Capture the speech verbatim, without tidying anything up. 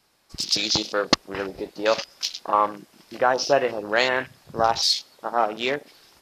G G for a really good deal. Um, the guy said it had ran last uh, year.